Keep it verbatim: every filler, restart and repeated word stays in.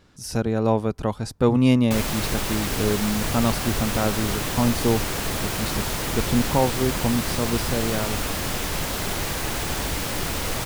serialowe trochę spełnienie jakiejś takiej um, fanowskiej fantazji, że w końcu jakiś taki gatunkowy, komiksowy serial.